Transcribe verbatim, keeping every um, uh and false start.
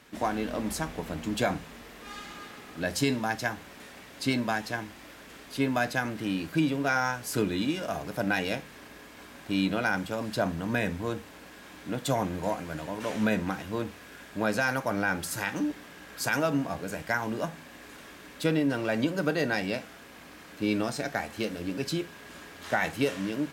Quan đến âm sắc của phần trung trầm là trên ba trăm. Trên ba trăm. Trên ba trăm thì khi chúng ta xử lý ở cái phần này ấy thì nó làm cho âm trầm nó mềm hơn, nó tròn gọn và nó có độ mềm mại hơn. Ngoài ra nó còn làm sáng sáng âm ở cái giải cao nữa. Cho nên rằng là những cái vấn đề này ấy thì nó sẽ cải thiện ở những cái chip, cải thiện những